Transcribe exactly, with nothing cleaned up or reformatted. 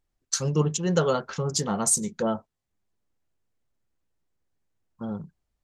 강도를 줄인다거나 그러진 않았으니까. 어,